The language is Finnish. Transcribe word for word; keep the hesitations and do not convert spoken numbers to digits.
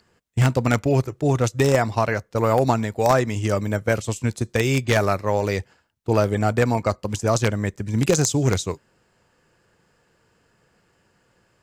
ihan tommoinen puhdas D M-harjoittelu ja oman niin kuin aimin hiominen versus nyt sitten I G L-rooli tulevina demon katsomista ja asioiden miettimistä. Mikä se suhde sun?